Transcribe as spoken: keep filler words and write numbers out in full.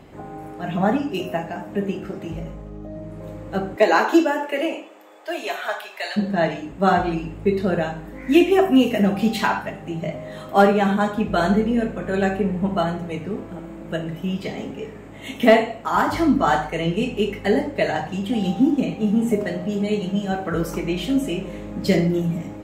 और हमारी एकता का प्रतीक होती है। अब कला की बात करें तो यहाँ की कलमकारी, वागली, पिठोरा ये भी अपनी एक अनोखी छाप रखती है और यहाँ की बांधनी और पटोला के मुंह बांध में तो आप बंध ही जाएंगे। खैर, आज हम बात करेंगे एक अलग कला की जो यहीं है, यहीं से पनपी है, यहीं और पड़ोस के देशों से जन्मी है।